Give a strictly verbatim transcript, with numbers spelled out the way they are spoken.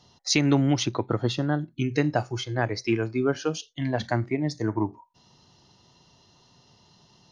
Siendo un músico profesional, intenta fusionar estilos diversos en las canciones del grupo.